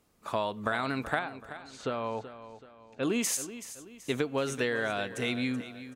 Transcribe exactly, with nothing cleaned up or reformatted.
called Brown and Proud. So at least if it was their uh, debut